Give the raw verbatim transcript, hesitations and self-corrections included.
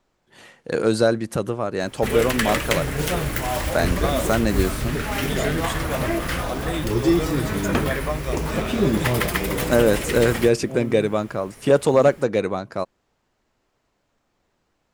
E, özel bir tadı var yani Toblerone markalar bence. Sen ne diyorsun? Şöyle bir şey var. Anne çok gariban kaldı. Evet, evet gerçekten gariban kaldı. Fiyat olarak da gariban kaldı.